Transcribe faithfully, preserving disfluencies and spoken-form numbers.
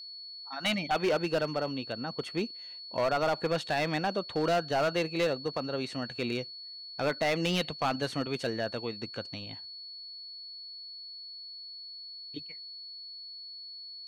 हाँ नहीं नहीं, अभी अभी गरम गरम नहीं करना कुछ भी। और अगर आपके पास टाइम है ना तो थोड़ा ज्यादा देर के लिए रख दो, पंद्रह बीस मिनट के लिए। अगर टाइम नहीं है तो पाँच दस मिनट भी चल जाता है, कोई दिक्कत नहीं है। ठीक है।